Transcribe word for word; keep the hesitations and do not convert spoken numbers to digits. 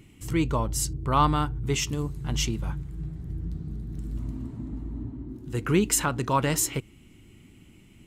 three gods, Brahma, Vishnu, and Shiva. The Greeks had the goddess